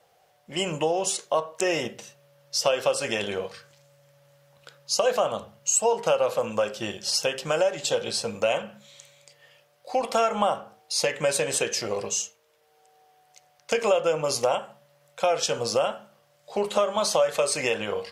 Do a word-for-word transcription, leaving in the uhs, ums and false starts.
Windows Update sayfası geliyor. Sayfanın sol tarafındaki sekmeler içerisinden kurtarma sekmesini seçiyoruz. Tıkladığımızda karşımıza kurtarma sayfası geliyor.